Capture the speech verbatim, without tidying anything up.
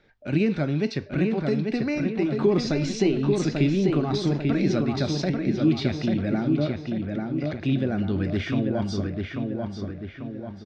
Rientrano invece prepotentemente in corsa i Saints, che vincono a sorpresa diciassette a dieci a Cleveland, Cleveland, dove Deshaun Watson